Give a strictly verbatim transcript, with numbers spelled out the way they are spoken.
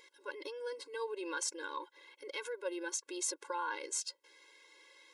But in England, nobody must know, and everybody must be surprised.